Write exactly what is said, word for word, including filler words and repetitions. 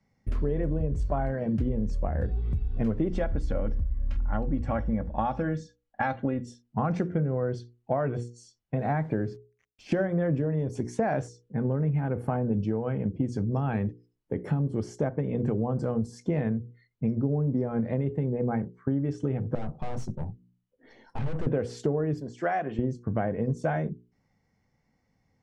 Creatively inspire and be inspired. And with each episode, I will be talking of authors, athletes, entrepreneurs, artists, and actors sharing their journey of success and learning how to find the joy and peace of mind that comes with stepping into one's own skin and going beyond anything they might previously have thought possible. I hope that their stories and strategies provide insight,